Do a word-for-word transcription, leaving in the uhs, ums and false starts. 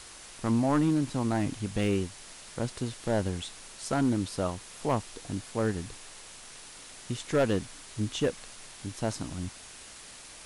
From morning until night he bathed, dressed his feathers, sunned himself, fluffed and flirted. He strutted and chipped incessantly.